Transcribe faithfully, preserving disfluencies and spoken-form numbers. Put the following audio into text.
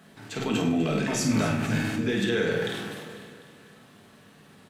채권 전문가들이. 맞습니다. 네. 근데 이제